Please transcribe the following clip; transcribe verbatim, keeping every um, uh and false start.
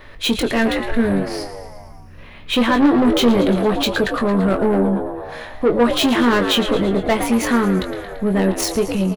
She took out her purse. She had not much in it of what she could call her own, but what she had she put into Bessie's hand without speaking.